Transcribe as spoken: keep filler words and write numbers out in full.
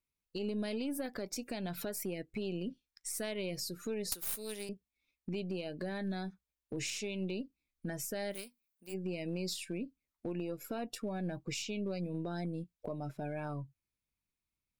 Ilimaliza katika nafasi ya pili, sare ya sufuri sufuri dhidi ya Ghana, ushindi na sare dhidi ya Misri uliofuatwa na kushindwa nyumbani kwa mafarao.